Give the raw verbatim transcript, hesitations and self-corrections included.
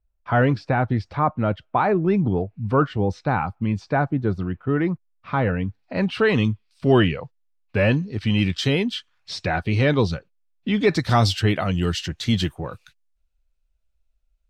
Hiring Staffy's top-notch bilingual virtual staff means Staffy does the recruiting, hiring, and training for you. Then, if you need a change, Staffy handles it. You get to concentrate on your strategic work.